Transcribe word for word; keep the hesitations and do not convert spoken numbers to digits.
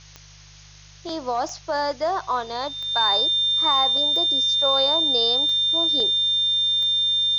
He was further honored by having the destroyer named for him.